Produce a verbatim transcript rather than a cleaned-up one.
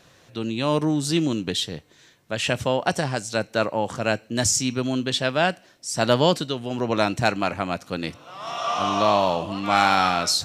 دنیا روزیمون بشه و شفاعت حضرت در آخرت نصیبمون بشود، صلوات دوم رو بلندتر مرحمت کنید. اللهم